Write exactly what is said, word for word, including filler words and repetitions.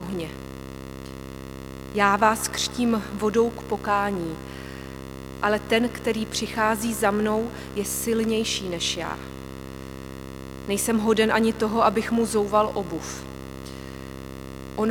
ohně. Já vás křtím vodou k pokání, ale ten, který přichází za mnou, je silnější než já. Nejsem hoden ani toho, abych mu zouval obuv.